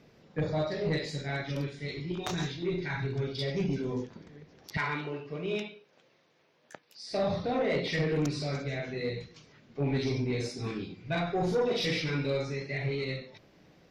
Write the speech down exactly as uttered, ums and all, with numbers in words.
به خاطر حفظ برجام فعلی ما مجبوریم تحریم‌های جدیدی رو تحمل کنیم. ساختار چهلمین سالگرد بوم جمهوری اسلامی و افق چشمانداز دهه